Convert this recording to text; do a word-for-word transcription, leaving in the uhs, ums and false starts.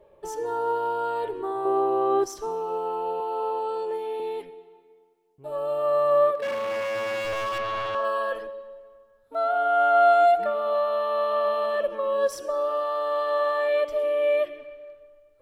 Lord most holy, O God, O God most mighty.